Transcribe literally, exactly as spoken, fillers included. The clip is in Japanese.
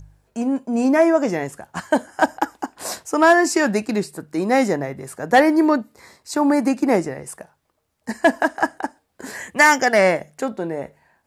い、いないわけじゃないですか。その話をできる人っていないじゃないですか。誰にも証明できないじゃないですか。なんかね、ちょっとね、